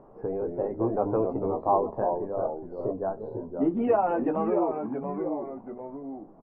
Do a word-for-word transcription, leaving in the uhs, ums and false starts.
ဆိုရင်ဆက်အခုနောက်ဆုံးအချိန်မှာပါအောင်ထပ်ပြီးတော့ရှင်းပြတယ်။ဒီကြီးတာလည်းကျွန်တော်တို့ကျွန်တော်တို့ကျွန်တော်တို့